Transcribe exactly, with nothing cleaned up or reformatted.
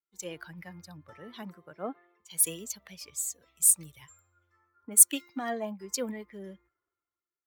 주제의 건강 정보를 한국어로 자세히 접하실 수 있습니다. 네, Speak My Language 오늘 그